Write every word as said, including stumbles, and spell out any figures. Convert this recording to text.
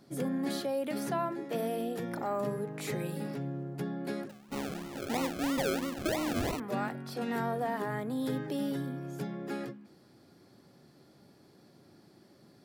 in the shade of some big old tree. Making baby blue and watching all the honeybees.